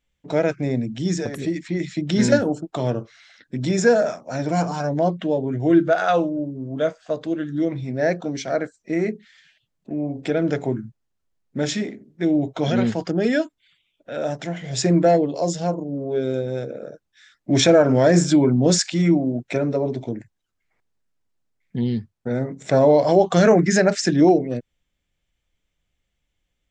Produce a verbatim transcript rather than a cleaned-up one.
القاهرة اتنين، الجيزة هتروح. في في في الجيزة مم. وفي القاهرة. الجيزة هتروح الأهرامات وأبو الهول بقى، ولفة طول اليوم هناك ومش عارف إيه والكلام ده كله. ماشي. والقاهرة مم. الفاطمية آه، هتروح الحسين بقى والأزهر و... وشارع المعز والموسكي والكلام ده برضو كله. مم. فاهم؟ فهو هو القاهرة والجيزة نفس اليوم يعني.